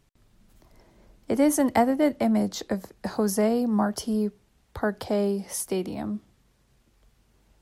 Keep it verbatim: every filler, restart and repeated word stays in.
It is an edited image of Jose Marti Parque Stadium.